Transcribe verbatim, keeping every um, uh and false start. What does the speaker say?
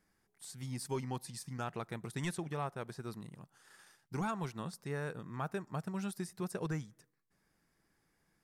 svý, svojí mocí, svým nátlakem, prostě něco uděláte, aby se to změnilo. Druhá možnost je, máte, máte možnost ty situace odejít.